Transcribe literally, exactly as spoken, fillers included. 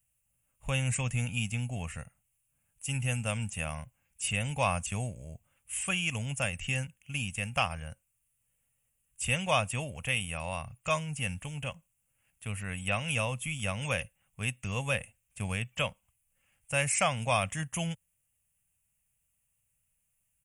欢迎收听易经故事。今天咱们讲乾卦九五，飞龙在天，利见大人。乾卦九五这一爻啊，刚健中正，就是阳爻居阳位为得位，就为正，在上卦之中。